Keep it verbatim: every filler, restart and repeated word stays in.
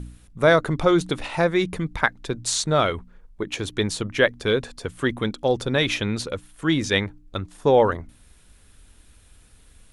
They are composed of heavy, compacted snow, which has been subjected to frequent alternations of freezing and thawing.